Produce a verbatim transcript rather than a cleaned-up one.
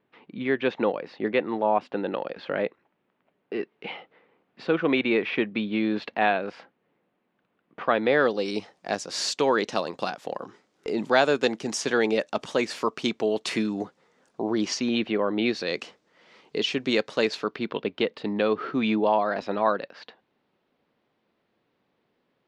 you're just noise. You're getting lost in the noise, right? It, social media should be used as primarily as a storytelling platform, rather than considering it a place for people to receive your music. It should be a place for people to get to know who you are as an artist.